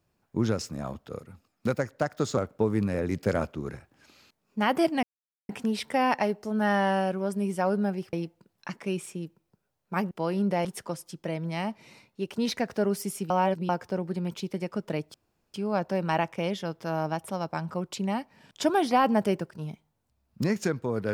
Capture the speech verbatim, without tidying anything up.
Úžasný autor. No tak, takto sú ak povinné literatúre. Nádherná knižka, aj plná rôznych zaujímavých aj akejsi poindarickosti pre mňa. Je knižka, ktorú si si vybrala, ktorú budeme čítať ako tretiu, a to je Marrakeš od Václava Pankovčina. Čo máš rád na tejto knihe? Nechcem povedať,